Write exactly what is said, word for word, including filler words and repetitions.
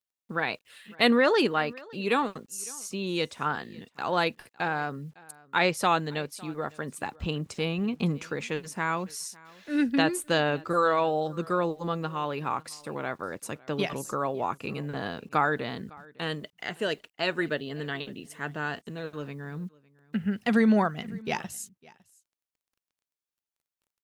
Right. And really, like, you don't see a ton. Uh, Like, um, I saw in the notes you referenced that painting in Trisha's house. Mhm. That's the girl, the girl among the hollyhocks or whatever. It's like the little Yes. girl walking in the garden. And I feel like everybody in the nineties had that in their living room. Mhm. Every Mormon, yes.